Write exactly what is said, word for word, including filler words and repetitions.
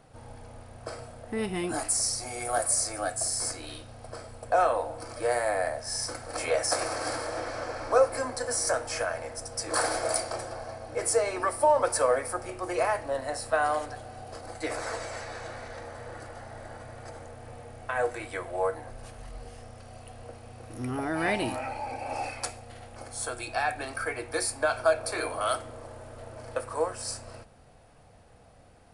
Hey, Hank. Let's see, let's see, let's see. Oh, yes, Jesse. Welcome to the Sunshine Institute. It's a reformatory for people the admin has found difficult. I'll be your warden. Alrighty. So the admin created this nut hut too, huh? Of course.